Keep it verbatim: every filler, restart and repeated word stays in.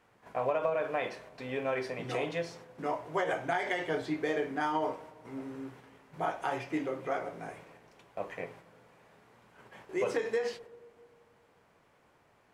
And what about at night? Do you notice any no, changes? No. Well, at night I can see better now, um, but I still don't drive at night. Okay. It's a, this